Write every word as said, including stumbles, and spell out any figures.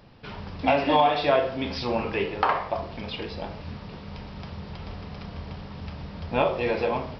As no, actually, I mixed it all in a beaker, fuck chemistry, so. Nope, there goes that one.